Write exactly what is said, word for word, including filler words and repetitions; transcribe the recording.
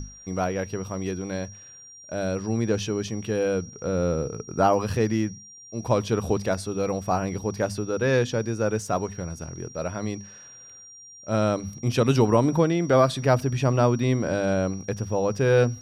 این برگر که بخوام یه دونه رومی داشته باشیم که در واقع خیلی اون کالچر خودکسو داره، اون فرهنگ خودکسو داره، شاید یه ذره سبک به نظر بیاد. برای همین انشالله جبران میکنیم. ببخشید که هفته پیشم نبودیم، اتفاقات